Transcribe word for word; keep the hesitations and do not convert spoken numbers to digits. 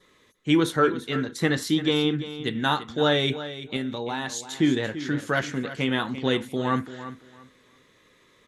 He was hurt, he was hurt in the Tennessee, Tennessee game, game, did not did play, not play in the last, in the last two. They had a true freshman that came out and played for him.